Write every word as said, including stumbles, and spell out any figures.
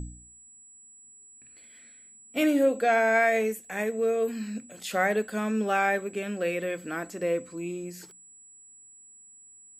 Anywho, guys, I will try to come live again later. If not today, please